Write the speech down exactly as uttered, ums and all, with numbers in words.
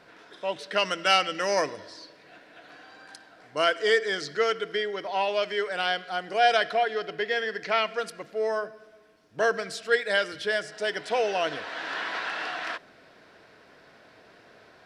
folks coming down to New Orleans. But it is good to be with all of you, and I'm, I'm glad I caught you at the beginning of the conference before Bourbon Street has a chance to take a toll on you.